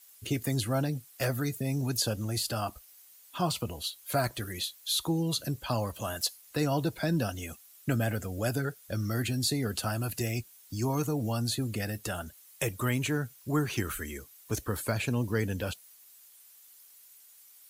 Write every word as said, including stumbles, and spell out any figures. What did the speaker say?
keep things running, everything would suddenly stop. Hospitals, factories, schools, and power plants, they all depend on you. No matter the weather, emergency, or time of day, you're the ones who get it done. At Grainger, we're here for you with professional-grade industrial